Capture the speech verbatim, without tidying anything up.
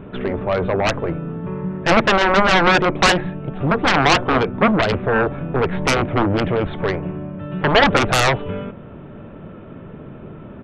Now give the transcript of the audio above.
stream flows are likely. And with the El Nino alert in place, it's looking likely that good rainfall will extend through winter and spring. For more details,